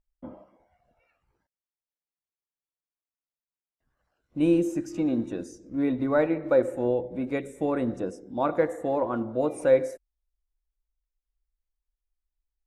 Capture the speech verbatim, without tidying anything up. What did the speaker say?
Knee is sixteen inches. We will divide it by four. We get four inches. Mark at four on both sides.